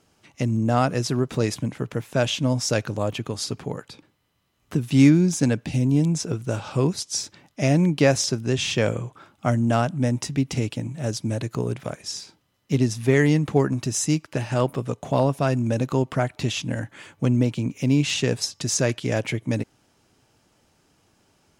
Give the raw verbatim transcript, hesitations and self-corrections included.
and not as a replacement for professional psychological support. The views and opinions of the hosts and guests of this show are not meant to be taken as medical advice. It is very important to seek the help of a qualified medical practitioner when making any shifts to psychiatric medication.